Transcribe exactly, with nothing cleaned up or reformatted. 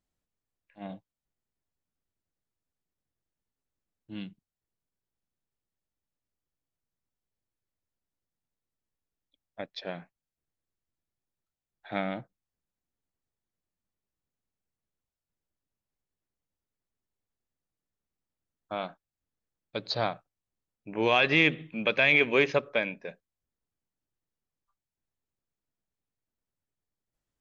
हाँ। हम्म। अच्छा। हाँ। हाँ। अच्छा। बुआ जी बताएंगे वही सब पहनते हैं।